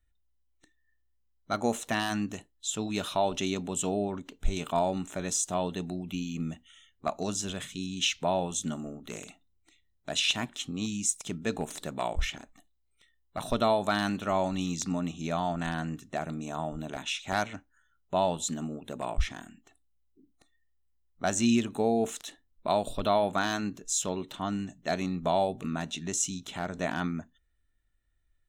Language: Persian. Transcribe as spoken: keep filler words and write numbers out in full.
و گفتند سوی خواجه بزرگ پیغام فرستاده بودیم و عذر خیش باز نموده و شک نیست که بگفته باشد و خداوند را نیز منهیانند در میان لشکر باز نموده باشند. وزیر گفت با خداوند سلطان در این باب مجلسی کرده ام